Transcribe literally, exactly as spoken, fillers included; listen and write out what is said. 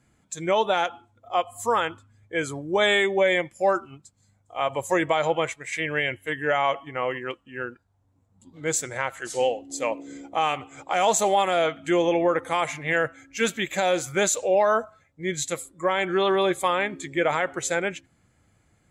To know that up front is way, way important uh, before you buy a whole bunch of machinery and figure out, you know, you're, you're missing half your gold. So um, I also want to do a little word of caution here, just because this ore needs to grind really, really fine to get a high percentage.